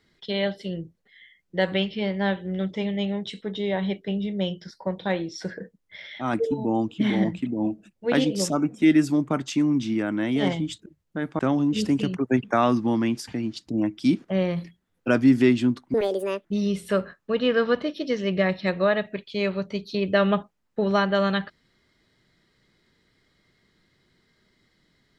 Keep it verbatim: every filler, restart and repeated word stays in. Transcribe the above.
Que, assim, ainda bem que na- não tenho nenhum tipo de arrependimentos quanto a isso. Ah, que bão, que bom, que bom. A gente Murilo, sabe que eles vão partir um dia, né, e a é, gente vai pa então a gente tem que enfim, aproveitar os momentos que a gente tem aqui é, pra viver junto com eles, né. isso. Murilo, eu vou ter que desligar aqui agora, porque eu vou ter que dar uma pulada lá na